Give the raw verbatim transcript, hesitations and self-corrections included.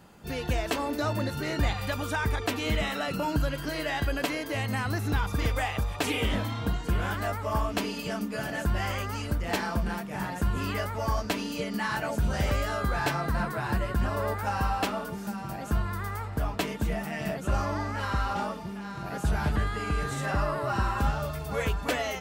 Big ass home dough when it's spin that. Double shot, I can get that like bones of the clear app, and I did that. Now listen, I spit rap. Yeah. Run up on me, I'm gonna bang you down. I got heat up on me and I don't play around. I ride at no cost. Don't get your head blown out. I'm trying to be a show out. Break bread,